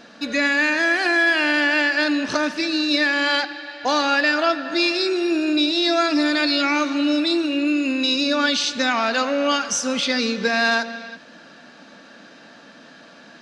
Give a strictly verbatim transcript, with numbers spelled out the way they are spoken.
نداء خفيا قال رب إني وهن العظم مني واشتعل الرأس شيبا